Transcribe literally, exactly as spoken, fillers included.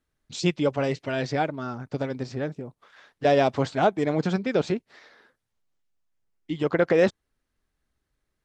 sitio para disparar ese arma totalmente en silencio. Ya, ya, pues nada, tiene mucho sentido, sí. Y yo creo que de